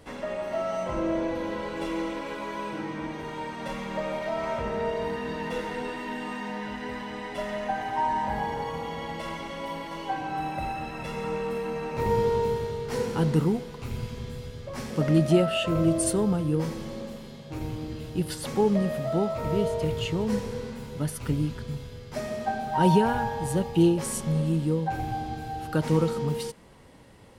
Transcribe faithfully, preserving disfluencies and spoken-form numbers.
А друг, поглядевший в лицо мое и, вспомнив Бог весть о чем, воскликнул: а я за песни ее, в которых мы все